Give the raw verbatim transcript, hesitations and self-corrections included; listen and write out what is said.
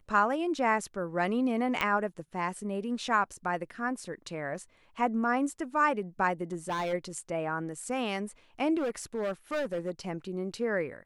Polly and Jasper, running in and out of the fascinating shops by the concert terrace, had minds divided by the desire to stay on the sands and to explore further the tempting interior.